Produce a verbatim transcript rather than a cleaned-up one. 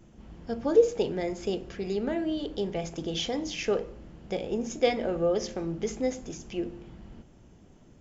A police statement said preliminary investigations showed the incident arose from a business dispute